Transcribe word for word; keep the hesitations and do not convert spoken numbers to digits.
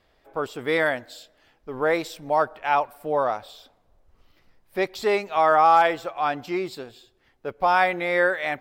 perseverance, the race marked out for us. Fixing our eyes on Jesus, the pioneer and